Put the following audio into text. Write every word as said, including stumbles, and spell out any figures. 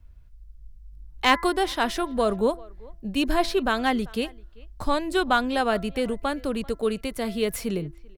একদা শাসকবর্গ দ্বিভাষী বাঙ্গালীকে খঞ্জ বাংলাবাদীতে রূপান্তরিত করিতে চাহিয়াছিলেন।